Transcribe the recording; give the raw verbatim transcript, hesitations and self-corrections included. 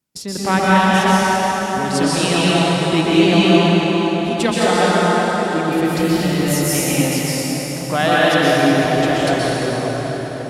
Listen to the podcast. There's O'Neill, Big Neil. He jumped out, gave me fifteen minutes, and I'm glad I was able to check out.